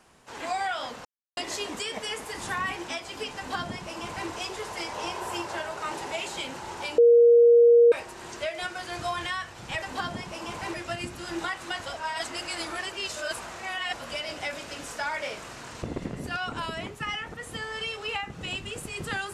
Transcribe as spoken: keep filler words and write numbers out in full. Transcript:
world. But she did this to try and educate the public and get them interested in sea turtle conservation. And their numbers are going up, and the public and get everybody's doing much, much for getting everything started. So uh, inside our facility, we have baby sea turtles.